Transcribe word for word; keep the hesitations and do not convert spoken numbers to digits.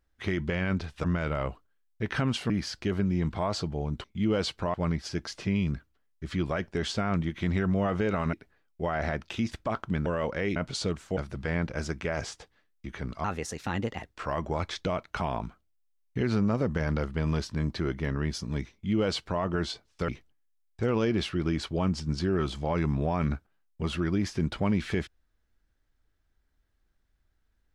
K-Band The Meadow. It comes from Given the Impossible in U S Pro twenty sixteen. If you like their sound, you can hear more of it on it, where I had Keith Buckman four oh eight episode four of the band as a guest. You can obviously find it at prog watch dot com. Here's another band I've been listening to again recently, U S Proggers thirty. Their latest release, Ones and Zeros Volume one, was released in twenty fifteen.